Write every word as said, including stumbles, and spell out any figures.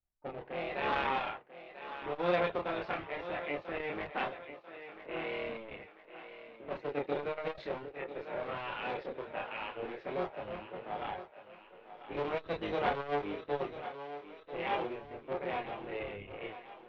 como que era, luego de haber tocado esa, ese, ese metal, eh, los detectores de radiación empezaron a, a, a, a volverse locos, y uno de ellos grabó un de audio en tiempo real donde